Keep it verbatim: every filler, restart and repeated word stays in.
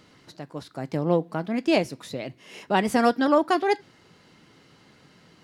koska et ole loukkaantuneet Jeesukseen, vaan ne sanoo, että ne on loukkaantuneet